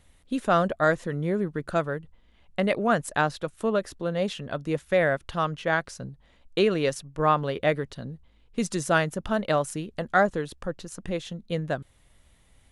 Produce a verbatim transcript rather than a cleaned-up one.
He found Arthur nearly recovered, and at once asked a full explanation of the affair of Tom Jackson, alias Bromley Egerton, his designs upon Elsie, and Arthur's participation in them.